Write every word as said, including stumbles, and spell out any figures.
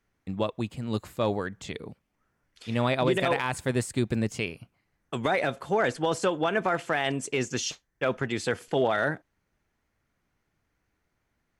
and what we can look forward to? You know, I always you know, got to ask for the scoop and the tea. Right, of course. Well, so one of our friends is the show producer for